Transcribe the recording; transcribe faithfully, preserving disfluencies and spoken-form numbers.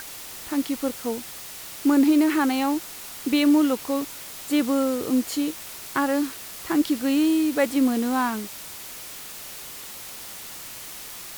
थांखिफोरखौ मोनहैनो हानायाव बे मुलुगखौ जेबो ओंथि आरो थांखि गैयै बायदि मोनो आं।